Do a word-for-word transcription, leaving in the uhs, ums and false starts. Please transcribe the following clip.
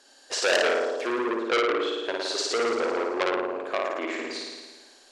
established through its owners and sustained them with money and contributions.